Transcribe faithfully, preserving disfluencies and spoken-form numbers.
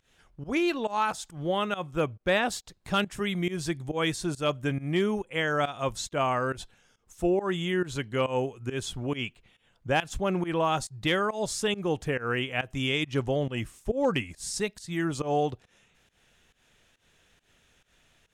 We lost one of the best country music voices of the new era of stars four years ago this week. That's when we lost Daryle Singletary at the age of only forty-six years old.